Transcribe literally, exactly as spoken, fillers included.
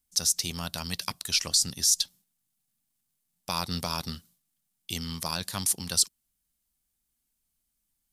das Thema damit abgeschlossen ist. Baden-Baden. Im Wahlkampf um das